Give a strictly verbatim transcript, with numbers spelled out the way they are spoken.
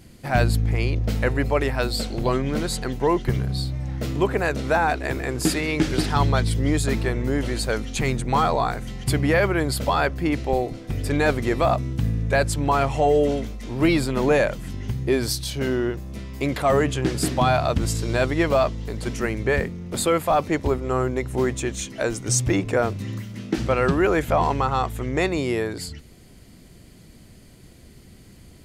has pain, everybody has loneliness and brokenness. Looking at that and, and seeing just how much music and movies have changed my life, to be able to inspire people to never give up, that's my whole reason to live, is to encourage and inspire others to never give up and to dream big. So far people have known Nick Vujicic as the speaker, but I really felt on my heart for many years